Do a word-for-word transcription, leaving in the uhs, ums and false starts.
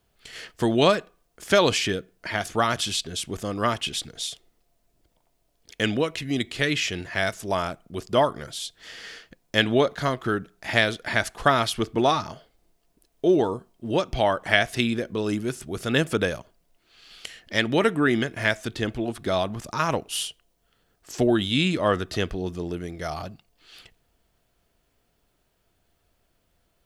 For what fellowship hath righteousness with unrighteousness? And what communication hath light with darkness? And what concord has hath Christ with Belial? Or what part hath he that believeth with an infidel? And what agreement hath the temple of God with idols? For ye are the temple of the living God.